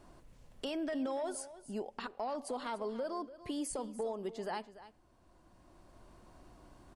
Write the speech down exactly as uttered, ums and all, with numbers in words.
In the nose, you also have a little piece of bone which is actually